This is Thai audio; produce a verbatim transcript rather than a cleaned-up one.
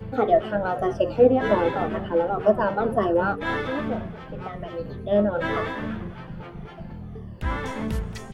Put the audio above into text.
ค่ะเดี๋ยวทางเราจะเช็คให้เรียบร้อยก่อนนะคะแล้วเราก็จะมั่นใจว่าไม่เกิดเหตุการณ์แบบนี้อีกแน่นอนค่ะ